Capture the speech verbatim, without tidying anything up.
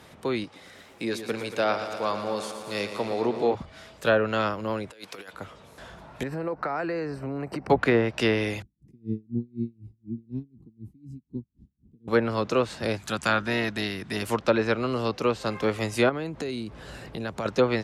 y Dios permita podamos eh, como grupo traer una, una bonita victoria acá. Son locales, un equipo que, que es muy dinámico, muy físico. Bueno, nosotros eh, tratar de, de, de fortalecernos nosotros tanto defensivamente y en la parte ofensiva.